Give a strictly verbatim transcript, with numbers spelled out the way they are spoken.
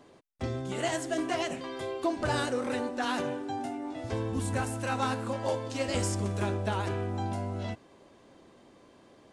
¿Quieres vender, comprar o rentar? ¿Buscas trabajo o quieres contratar?